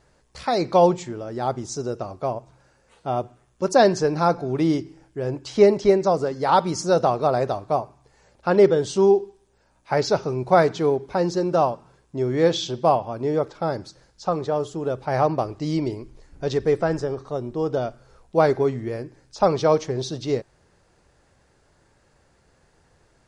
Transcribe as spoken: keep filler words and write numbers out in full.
太高举了雅比斯的祷告啊、呃，不赞成他鼓励人天天照着雅比斯的祷告来祷告。他那本书还是很快就攀升到纽约时报哈 New York Times 畅销书的排行榜第一名，而且被翻成很多的外国语言，畅销全世界。